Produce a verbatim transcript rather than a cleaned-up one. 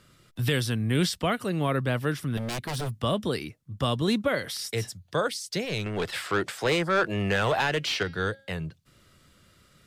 There's a new sparkling water beverage from the makers of Bubbly, Bubbly Burst. It's bursting with fruit flavor, no added sugar, and